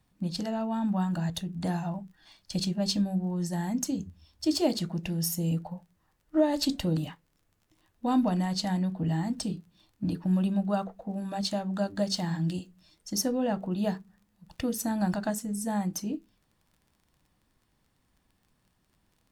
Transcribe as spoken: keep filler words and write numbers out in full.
ne kiraba Wambwa ng'atudde awo kye kiva kimubuuza nti kiki ekikutuuseeko, lwaki tolya? Wambwa n'akyanukula nti ndi ku mulimu gwa kukuuma kya bugagga kyange, sisobola kulya okutuusa nga nkakasizza nti